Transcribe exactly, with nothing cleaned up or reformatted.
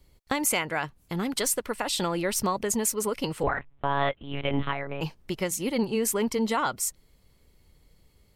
I'm Sandra, and I'm just the professional your small business was looking for. But you didn't hire me. Because you didn't use LinkedIn Jobs.